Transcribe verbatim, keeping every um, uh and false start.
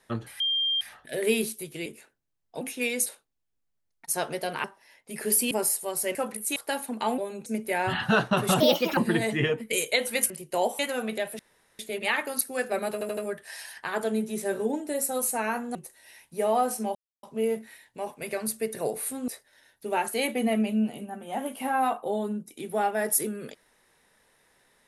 Und richtig, richtig. Okay, das hat mir dann auch die Cousine, was, was kompliziert da vom Auge und mit der verstehe kompliziert. Jetzt wird es die Tochter, aber mit der verstehe ich mich auch ganz gut, weil wir da halt auch dann in dieser Runde so sind. Und ja, es macht mich, macht mich ganz betroffen. Du weißt eh, ich bin eben in, in Amerika und ich war aber jetzt im